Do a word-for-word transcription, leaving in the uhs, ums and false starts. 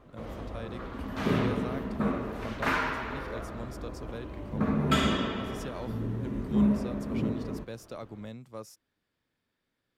äh, verteidigt, der sagt, man darf nicht als Monster zur Welt gekommen. Das ist ja auch im Grundsatz wahrscheinlich das beste Argument, was